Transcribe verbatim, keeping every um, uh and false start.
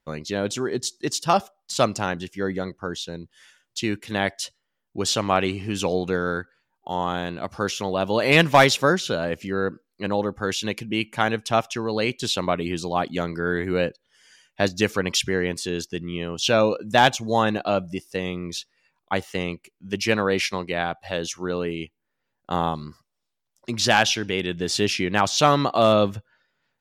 feelings. You know, it's it's it's tough sometimes if you're a young person to connect with somebody who's older on a personal level, and vice versa. If you're an older person, it could be kind of tough to relate to somebody who's a lot younger, who it, has different experiences than you. So that's one of the things I think the generational gap has really um, exacerbated this issue. Now, some of